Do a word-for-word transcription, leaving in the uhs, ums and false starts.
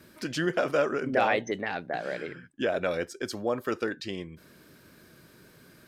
Did you have that written no, down? No, I didn't have that ready. Yeah, no, it's it's one for thirteen.